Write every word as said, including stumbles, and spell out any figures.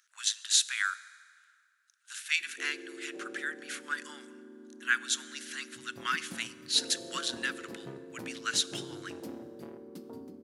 was in despair. The fate of Agnew had prepared me for my own, and I was only thankful that my fate, since it was inevitable, would be less appalling.